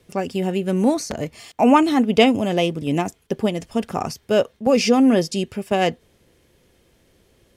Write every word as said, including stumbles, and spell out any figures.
like you have even more so. On one hand, we don't want to label you, and that's the point of the podcast. But what genres do you prefer?